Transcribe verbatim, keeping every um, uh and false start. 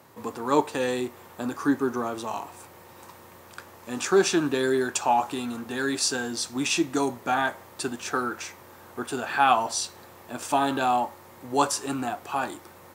but they're okay, and the creeper drives off. And Trish and Derry are talking, and Derry says, we should go back to the church, or to the house, and find out what's in that pipe.